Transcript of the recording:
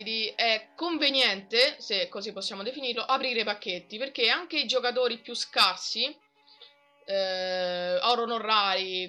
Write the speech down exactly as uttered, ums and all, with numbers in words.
è conveniente, se così possiamo definirlo, aprire i pacchetti, perché anche i giocatori più scarsi, eh, oro non rari,